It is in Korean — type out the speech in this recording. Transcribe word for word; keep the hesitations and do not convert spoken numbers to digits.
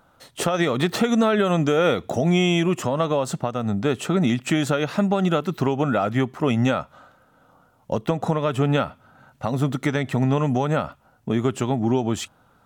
차디, 어제 퇴근하려는데 공의로 전화가 와서 받았는데 최근 일주일 사이에 한 번이라도 들어본 라디오 프로 있냐? 어떤 코너가 좋냐? 방송 듣게 된 경로는 뭐냐? 뭐 이것저것 물어보시.